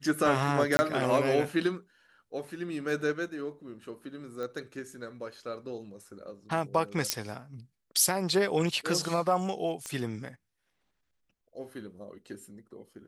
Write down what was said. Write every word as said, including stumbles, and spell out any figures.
Türkçesi aklıma Aha, Türk, gelmedi. aynen Abi o aynen. film o film IMDb'de yok muymuş? O filmin zaten kesin en başlarda olması lazım Ha bu bak arada. mesela. Sence on iki Kızgın Of, Adam mı o film mi? o film abi, kesinlikle o film.